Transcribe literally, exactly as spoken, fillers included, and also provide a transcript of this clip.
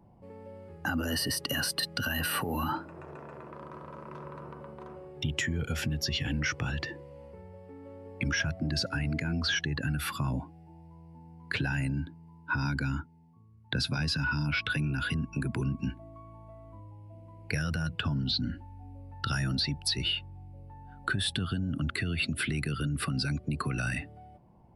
Aber es ist erst drei vor. Die Tür öffnet sich einen Spalt. Im Schatten des Eingangs steht eine Frau. Klein, hager, das weiße Haar streng nach hinten gebunden. Gerda Thomsen, dreiundsiebzig, Küsterin und Kirchenpflegerin von Sankt Nikolai.